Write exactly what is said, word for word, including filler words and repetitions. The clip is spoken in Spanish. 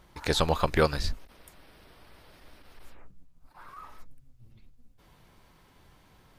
que somos campeones.